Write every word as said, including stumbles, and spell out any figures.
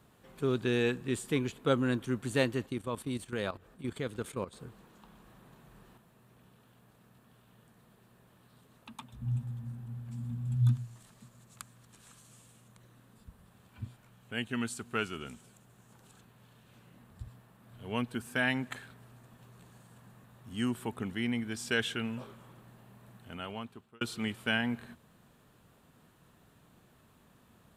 to the distinguished permanent representative of Israel. You have the floor, sir. Thank you, Mister President. I want to thank you for convening this session, and I want to personally thank